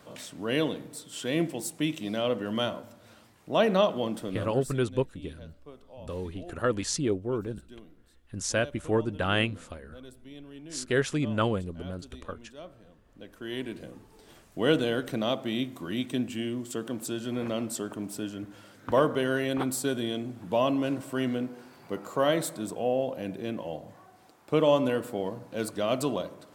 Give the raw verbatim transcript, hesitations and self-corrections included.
railings, shameful speaking out of your mouth. Lie not one to another. He had opened his book again, though he could hardly see a word in it, and sat before the dying fire, scarcely knowing of the men's departure. That created him, where there cannot be Greek and Jew, circumcision and uncircumcision, barbarian and Scythian, bondman, freeman, but Christ is all and in all. Put on, therefore, as God's elect,